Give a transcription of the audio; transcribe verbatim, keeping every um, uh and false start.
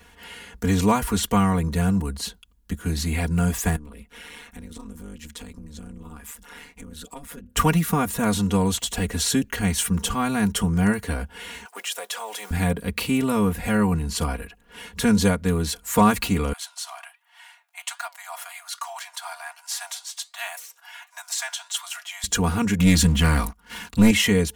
But his life was spiralling downwards because he had no family, and he was on the verge of taking his own life. He was offered twenty-five thousand dollars to take a suitcase from Thailand to America, which they told him had a kilo of heroin inside it. Turns out there was five kilos inside it. He took up the offer. He was caught in Thailand and sentenced to death, and then the sentence was reduced to one hundred years in jail. Lee shares